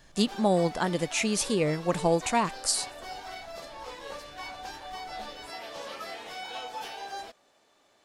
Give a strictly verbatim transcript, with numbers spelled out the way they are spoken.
Deep mold under the trees here would hold tracks.